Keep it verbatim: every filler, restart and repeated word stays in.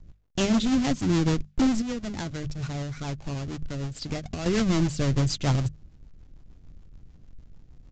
Angie has made it easier than ever to hire high-quality pros to get all your home service jobs